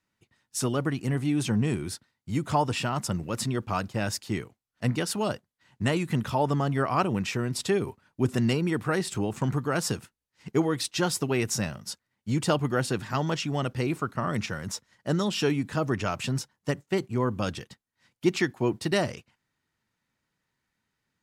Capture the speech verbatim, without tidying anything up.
Celebrity interviews or news, you call the shots on what's in your podcast queue. And guess what? Now you can call them on your auto insurance too, with the Name Your Price tool from Progressive. It works just the way it sounds. You tell Progressive how much you want to pay for car insurance, and they'll show you coverage options that fit your budget. Get your quote today.